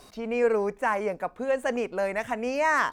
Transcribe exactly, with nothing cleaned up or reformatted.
ที่นี่รู้ใจอย่างกับเพื่อนสนิทเลยนะคะเนี่ย